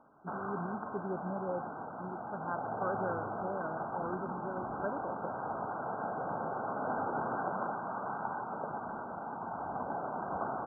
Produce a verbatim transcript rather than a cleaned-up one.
needs to be admitted, needs to have further care or even really critical care.